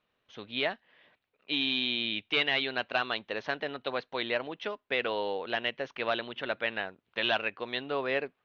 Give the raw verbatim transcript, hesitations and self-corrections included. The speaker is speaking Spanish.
su guía. Y tiene ahí una trama interesante, no te voy a spoilear mucho, pero la neta es que vale mucho la pena. Te la recomiendo ver